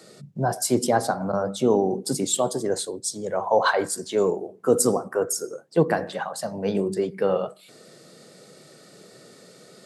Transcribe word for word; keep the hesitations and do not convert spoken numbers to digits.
那些家长呢就自己刷自己的手机，然后孩子就各自玩各自的，就感觉好像没有这个